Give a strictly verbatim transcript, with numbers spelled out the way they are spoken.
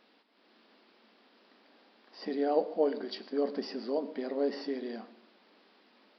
сериал ольга четвертый сезон первая серия